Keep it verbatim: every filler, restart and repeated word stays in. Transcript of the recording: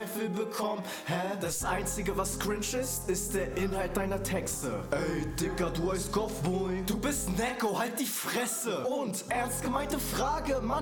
bekommen, hä? Das einzige was cringe ist, ist der Inhalt deiner Texte. Ey Digga, du heißt Goffboy, du bist Necko, halt die Fresse. Und ernst gemeinte Frage, Mann.